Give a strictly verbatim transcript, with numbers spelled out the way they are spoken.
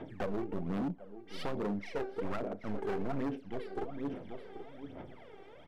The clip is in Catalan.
Damunt d'un nen s'obre un xec privat amb columnes dos per un.